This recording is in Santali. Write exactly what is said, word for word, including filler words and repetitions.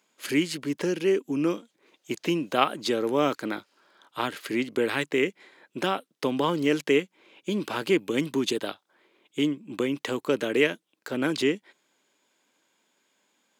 ᱯᱷᱨᱤᱡᱽ ᱵᱷᱤᱛᱟᱹᱨ ᱨᱮ ᱩᱱᱟᱹᱜ ᱤᱛᱤᱧ ᱫᱟᱜ ᱡᱟᱨᱣᱟ ᱟᱠᱟᱱᱟ ᱟᱨ ᱯᱷᱨᱤᱡᱽ ᱵᱮᱲᱦᱟᱭᱛᱮ ᱫᱟᱜ ᱛᱚᱸᱵᱟᱣ ᱧᱮᱞᱛᱮ ᱤᱧ ᱵᱷᱟᱜᱮ ᱵᱟᱹᱧ ᱵᱩᱡᱷ ᱮᱫᱟ ᱾ ᱤᱧ ᱵᱟᱹᱧ ᱴᱷᱟᱹᱣᱠᱟᱹ ᱫᱟᱲᱮᱭᱟᱜ ᱠᱟᱱᱟ ᱡᱮ